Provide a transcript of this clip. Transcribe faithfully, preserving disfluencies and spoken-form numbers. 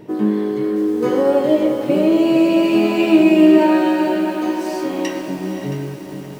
Would it be our sin